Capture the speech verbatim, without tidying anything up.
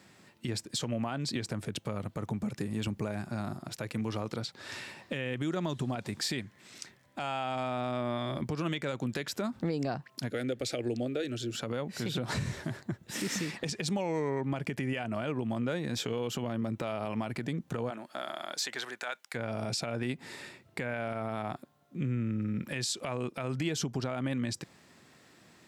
i est- som humans i estem fets per, per compartir, i és un plaer uh, estar aquí amb vosaltres. Eh, viure amb automàtic, sí. Uh, poso una mica de context. Vinga. Acabem de passar el Blue Monday, no sé si ho sabeu. Que sí. És, sí, sí. és, és molt marketidiano, eh, el Blue Monday. Això s'ho va inventar el màrqueting, però bueno, uh, sí que és veritat que s'ha de dir que mm, és el, el dia suposadament més